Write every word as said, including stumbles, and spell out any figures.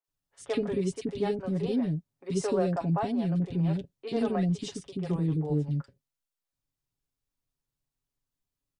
С кем провести приятное время, веселая компания, например, или романтический герой-любовник.